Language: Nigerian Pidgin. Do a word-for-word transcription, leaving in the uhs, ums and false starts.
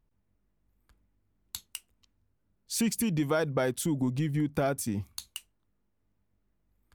sixty divided by two go give you thirty.